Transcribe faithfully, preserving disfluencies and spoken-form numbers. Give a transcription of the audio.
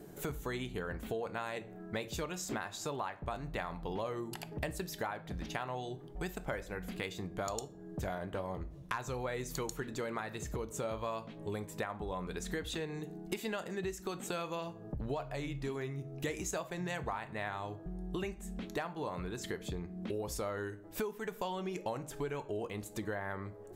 For free here in Fortnite, make sure to smash the like button down below and subscribe to the channel with the post notification bell turned on. As always, feel free to join my Discord server, linked down below in the description. If you're not in the Discord server, what are you doing? Get yourself in there right now, linked down below in the description. Also, feel free to follow me on Twitter or Instagram.